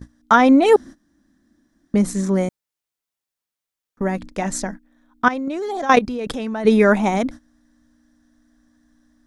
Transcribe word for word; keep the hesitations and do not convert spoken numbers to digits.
I knew, Missus Lynn. Correct guesser. I knew that idea came out of your head.